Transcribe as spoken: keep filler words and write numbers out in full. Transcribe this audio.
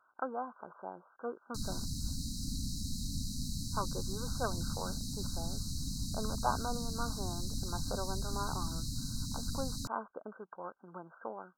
Oh, yes, I says, straight from France. I'll give you a shilling for it, he says, and with that money in my hand and my fiddle under my arm, I squeezed past the entry port and went ashore.